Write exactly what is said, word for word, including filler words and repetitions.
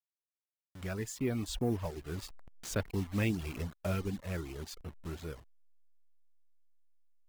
Galician smallholders settled mainly in urban areas of Brazil.